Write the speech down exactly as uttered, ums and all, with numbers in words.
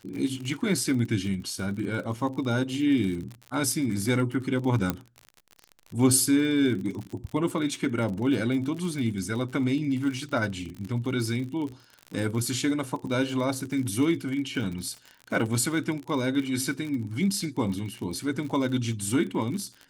de conhecer muita gente, sabe? A, a faculdade, ah, sim, isso era o que eu queria abordar. Você, quando eu falei de quebrar a bolha, ela é em todos os níveis, ela também em nível de idade. Então, por exemplo, é, você chega na faculdade lá, você tem dezoito, vinte anos. Cara, você vai ter um colega de. Você tem vinte e cinco anos, vamos supor. Você vai ter um colega de dezoito anos